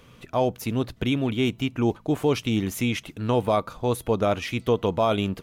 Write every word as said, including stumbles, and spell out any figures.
A obținut primul ei titlu cu foștii ilsiști Novak, Hospodar și Toto Balint,